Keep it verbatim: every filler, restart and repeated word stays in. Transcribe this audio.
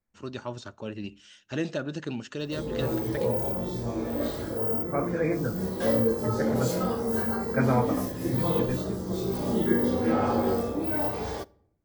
المفروض يحافظ على الكواليتي دي. هل انت قابلتك المشكله دي قبل كده في كنتاكي؟ اه كتيرة جدا. كنتاكي بس كذا مطعم مش كده.